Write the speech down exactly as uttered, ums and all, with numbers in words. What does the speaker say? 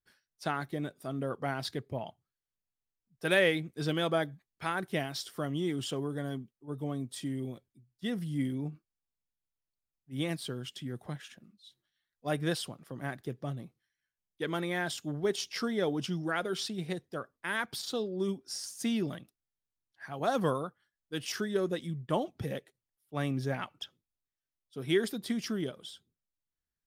talking Thunder basketball. Today is a mailbag podcast from you, so we're gonna we're going to give you the answers to your questions, like this one from at Get Bunny. Get Money asks, which trio would you rather see hit their absolute ceiling? However, the trio that you don't pick flames out. So here's the two trios.